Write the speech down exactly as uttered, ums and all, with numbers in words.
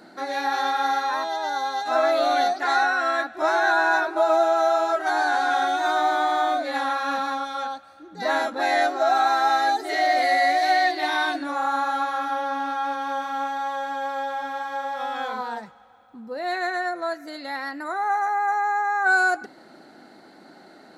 Было зелено.